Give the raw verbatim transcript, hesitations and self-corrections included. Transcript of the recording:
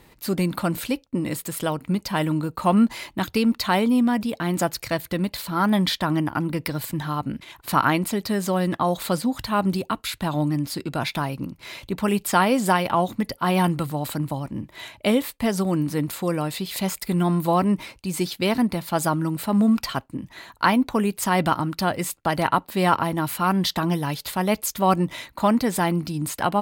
Zu den Konflikten ist es laut Mitteilung gekommen, nachdem Teilnehmer die Einsatzkräfte mit Fahnenstangen angegriffen haben. Vereinzelte sollen auch versucht haben, die Absperrungen zu übersteigen. Die Polizei sei auch mit Eiern beworfen worden. Elf Personen sind vorläufig festgenommen worden, die sich während der Versammlung vermummt hatten. Ein Polizeibeamter ist bei der Abwehr einer Fahnenstange leicht verletzt worden, konnte seinen Dienst aber